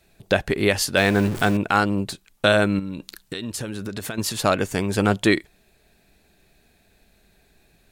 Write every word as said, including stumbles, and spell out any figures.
deputy yesterday, and and and um, in terms of the defensive side of things, and I do.